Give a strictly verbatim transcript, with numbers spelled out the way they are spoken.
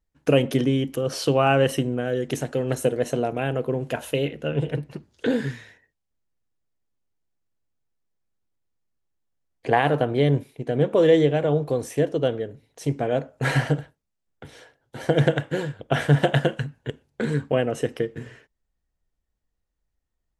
Tranquilito, suave, sin nadie, quizás con una cerveza en la mano, con un café también. Claro, también. Y también podría llegar a un concierto también, sin pagar. Bueno, si es que...